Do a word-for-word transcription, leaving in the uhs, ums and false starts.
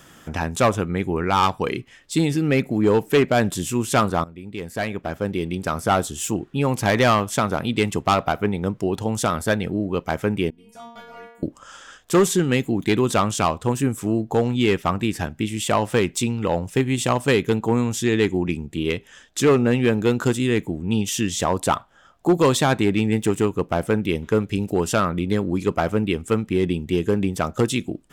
弹造成美股的拉回。星期四美股由费半指数上涨 零点三一 个百分点领涨四大指数，应用材料上涨 一点九八 个百分点，跟博通上涨 三点五五 个百分点领涨半导体股。周四美股跌多涨少，通讯服务、工业、房地产、必需消费、金融、非必需消费跟公用事业类股领跌，只有能源跟科技类股逆势小涨。Google 下跌 零点九九 个百分点，跟苹果上涨 零点五一 个百分点，分别领跌跟领涨科技股。